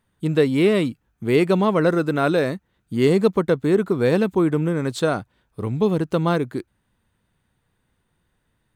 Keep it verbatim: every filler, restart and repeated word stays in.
இந்த ஏஐ வேகமா வளர்றதுனால ஏகப்பட்ட பேருக்கு வேல போயிடும்னு நனைச்சா ரொம்ப வருத்தமா இருக்கு.